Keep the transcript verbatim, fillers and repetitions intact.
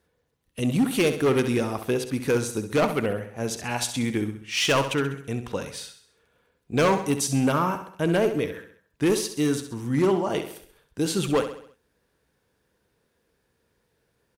And you can't go to the office because the governor has asked you to shelter in place. No, it's not a nightmare. This is real life. This is what